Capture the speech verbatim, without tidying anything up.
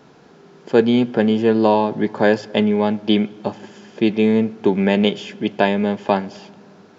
Indonesian law requires anyone deemed A fiduciary to manage retirement funds